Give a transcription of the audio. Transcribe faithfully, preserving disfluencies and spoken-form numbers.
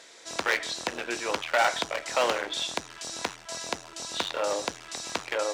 breaks individual tracks by colors. So go.